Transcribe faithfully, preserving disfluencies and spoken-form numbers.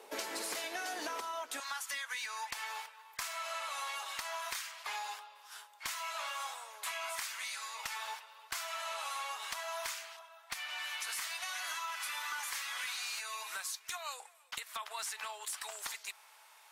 So sing along to my stereo. Let's go! If I was an old school fifty